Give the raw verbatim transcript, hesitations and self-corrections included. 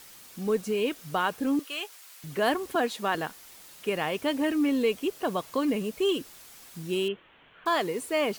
مجھے bath room کے گرم فرش والا کرایے کا گھر ملنے کی توقع نہیں تھی۔ یہ خالص عیش